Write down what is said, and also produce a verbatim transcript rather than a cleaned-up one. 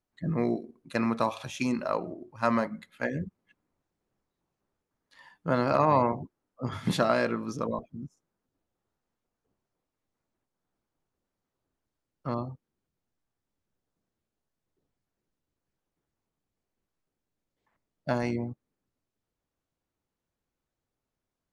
كانوا كانوا متوحّشين أو هَمَج فاهم؟ أنا آه، مش عارف بصراحة بس آه. أيوه.